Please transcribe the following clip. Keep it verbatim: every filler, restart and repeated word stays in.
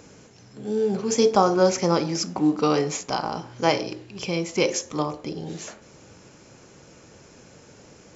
mm who say toddlers cannot use Google and stuff like you can still explore things